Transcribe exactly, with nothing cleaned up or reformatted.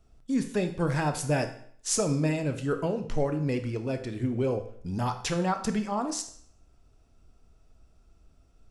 You think perhaps that some man of your own party may be elected who will not turn out to be honest?